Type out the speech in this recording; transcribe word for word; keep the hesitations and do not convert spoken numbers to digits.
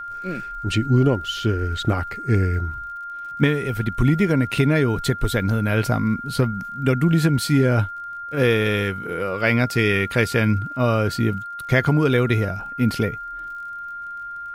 mm. man siger, udenomssnak. Øh. Men fordi politikerne kender jo tæt på sandheden alle sammen, så når du ligesom siger, øh, ringer til Christian og siger, kan jeg komme ud og lave det her indslag?